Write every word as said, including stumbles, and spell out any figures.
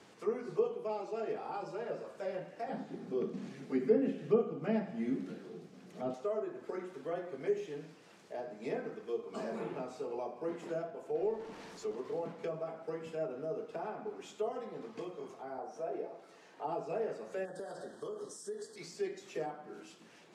through the book of Isaiah. Isaiah is a fantastic book. We finished the book of Matthew. I started to preach the Great Commission at the end of the book of Matthew. And I said, well, I've preached that before, so we're going to come back and preach that another time. But we're starting in the book of Isaiah. Isaiah is a fantastic book. It's sixty-six chapters.